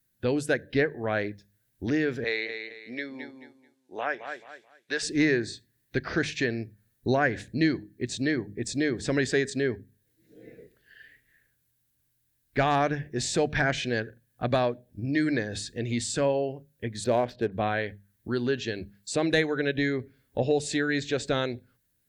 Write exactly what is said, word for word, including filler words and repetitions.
Those that get right live a new life. This is the Christian life. New. It's new. It's new. Somebody say it's new. God is so passionate about newness, and he's so exhausted by religion. Someday we're going to do a whole series just on